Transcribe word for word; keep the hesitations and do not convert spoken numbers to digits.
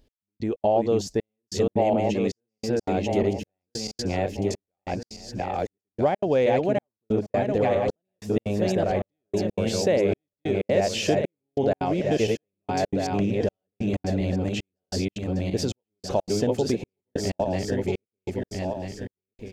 do all those things in all these getting now right away I would have right away things that I do or say that should be pulled out if in the name of Jesus. This is called sinful behavior and behavior and